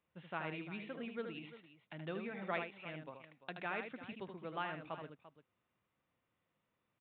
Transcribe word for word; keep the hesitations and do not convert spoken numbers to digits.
Society recently released a Know Your Rights Handbook, a guide for people who rely on public